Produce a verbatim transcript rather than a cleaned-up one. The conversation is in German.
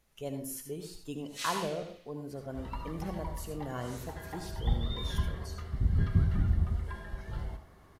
gänzlich gegen alle unseren internationalen Verpflichtungen richtet.